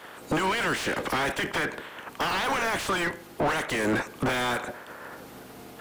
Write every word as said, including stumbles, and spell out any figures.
new leadership. I think that I would actually reckon that